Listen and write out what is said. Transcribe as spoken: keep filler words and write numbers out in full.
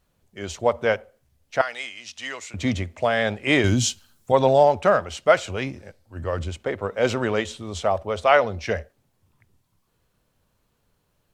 is what that Chinese geostrategic plan is for the long term, especially, regards this paper, as it relates to the Southwest Island chain.